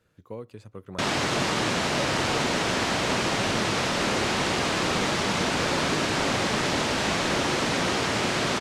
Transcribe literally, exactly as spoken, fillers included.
και στα προκριματικά.